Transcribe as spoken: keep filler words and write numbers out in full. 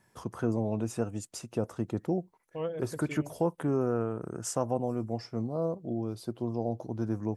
être présent dans les services psychiatriques et tout. Ouais, Est-ce que tu effectivement. crois que euh, ça va dans le bon chemin ou euh, c'est toujours en cours de développement?